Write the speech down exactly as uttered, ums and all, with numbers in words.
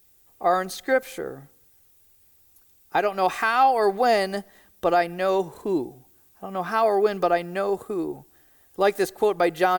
are in Scripture. I don't know how or when, but I know who. I don't know how or when, but I know who. I like this quote by John